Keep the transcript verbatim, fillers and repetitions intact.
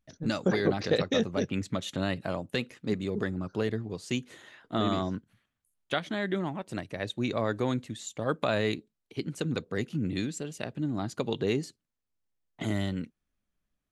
No, we're not okay. going to talk about the Vikings much tonight, I don't think. Maybe you'll bring them up later. We'll see. Um, Josh and I are doing a lot tonight, guys. We are going to start by hitting some of the breaking news that has happened in the last couple of days and